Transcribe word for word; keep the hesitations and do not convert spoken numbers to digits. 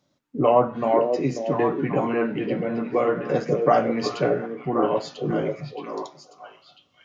Lord North is today predominantly remembered as the Prime Minister who lost manifesto.